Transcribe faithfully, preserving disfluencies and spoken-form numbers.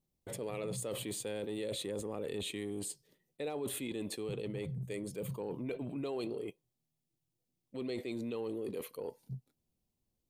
to a lot of the stuff she said, and yeah, she has a lot of issues, and I would feed into it and make things difficult, knowingly. Would make things knowingly difficult.